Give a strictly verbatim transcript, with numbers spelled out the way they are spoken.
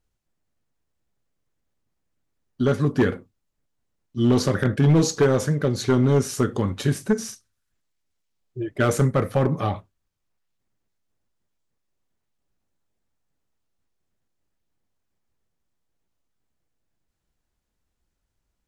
Les Luthier, los argentinos que hacen canciones eh, con chistes y que hacen perform... Ah,